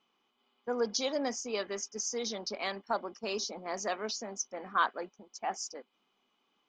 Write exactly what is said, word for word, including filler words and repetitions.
The legitimacy of this decision to end publication has ever since been hotly contested.